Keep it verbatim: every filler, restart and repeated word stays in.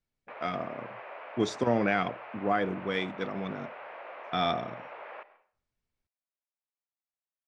uh, was thrown out right away that I want to uh,